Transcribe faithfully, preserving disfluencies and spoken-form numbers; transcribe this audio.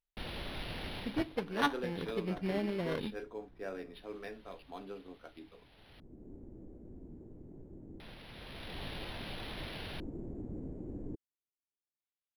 L'elecció d'un capítol pot ser confiada inicialment als monjos del capítol.